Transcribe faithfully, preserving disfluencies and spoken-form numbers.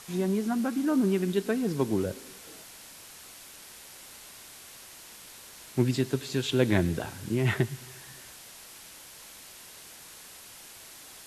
Ja nie znam Babilonu, nie wiem, gdzie to jest w ogóle. Mówicie, to przecież legenda, nie?